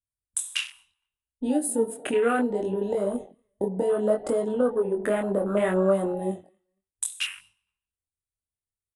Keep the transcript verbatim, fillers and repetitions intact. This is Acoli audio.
Yusuf Kironde Lule obedo latend lobo Uganda me angwen ne